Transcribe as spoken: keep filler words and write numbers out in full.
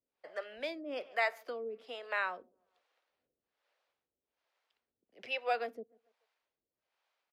The minute that story came out, people are going to